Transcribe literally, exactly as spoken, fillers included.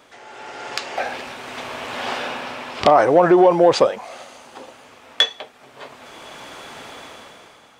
All right, I want to do one more thing.